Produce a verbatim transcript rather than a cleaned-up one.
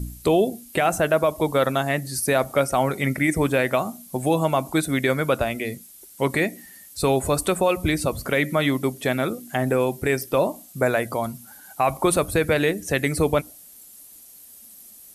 तो क्या सेटअप आपको करना है जिससे आपका साउंड इंक्रीज़ हो जाएगा, वो हम आपको इस वीडियो में बताएंगे। Okay, so first of all please subscribe my YouTube channel and press the bell icon. आपको सबसे पहले सेटिंग्स ओपन